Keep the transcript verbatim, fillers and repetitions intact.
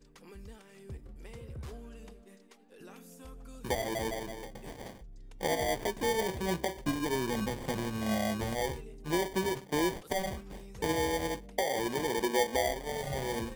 Eh, perché sono impazzire con Bastarina, volevo più questo, e poi volevo riguardare